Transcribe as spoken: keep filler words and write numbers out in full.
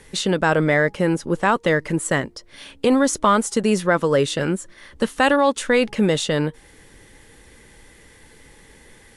about Americans without their consent. In response to these revelations, the Federal Trade Commission